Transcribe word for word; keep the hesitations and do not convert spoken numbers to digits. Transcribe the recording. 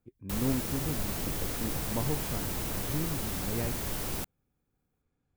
ꯅꯣꯡ ꯆꯨꯕ ꯅꯨꯃꯤꯠꯁꯤꯡ ꯑꯁꯤ ꯃꯍꯧꯁꯥꯅ ꯖꯨꯟꯒꯤ ꯃꯌꯥꯏ